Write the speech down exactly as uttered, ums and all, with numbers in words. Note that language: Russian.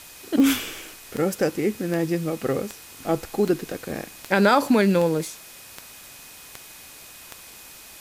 Просто ответь мне на один вопрос. Откуда ты такая? Она ухмыльнулась.